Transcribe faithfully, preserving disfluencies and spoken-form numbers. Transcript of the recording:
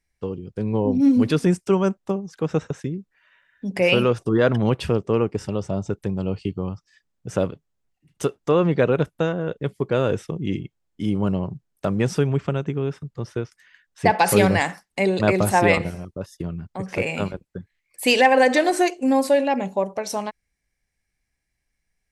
Tengo muchos instrumentos, cosas así. Ok. Suelo estudiar mucho todo lo que son los avances tecnológicos. O sea, to- toda mi carrera está enfocada a eso y, y bueno, también soy muy fanático de eso, entonces Te sí, soy bas- apasiona el, me el saber. apasiona, me apasiona, Ok. exactamente. Sí, la verdad, yo no soy, no soy la mejor persona